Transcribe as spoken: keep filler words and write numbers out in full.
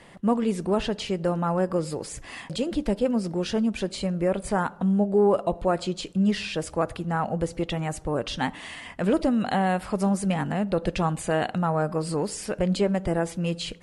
mogli zgłaszać się do małego Z U S. Dzięki takiemu zgłoszeniu przedsiębiorca mógł opłacić niższe składki na ubezpieczenia społeczne. W lutym wchodzą zmiany dotyczące małego Z U S. Będziemy teraz mieć